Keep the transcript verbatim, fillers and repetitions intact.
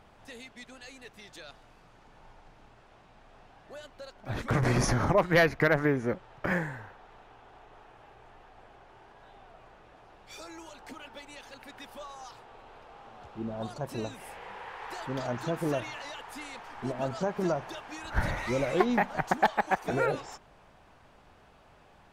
تنتهي بدون أي نتيجة. وينطلق اشكر بيزو، ربي اشكر بيزو. حلوة الكرة البينية خلف الدفاع. ينعم شكلك، ينعم شكلك، ينعم شكلك يا لعيب.